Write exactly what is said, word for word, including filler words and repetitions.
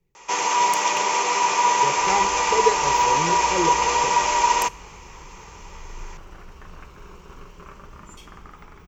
Ɖeka kpe ɖe eve ŋu ele etɔ̃.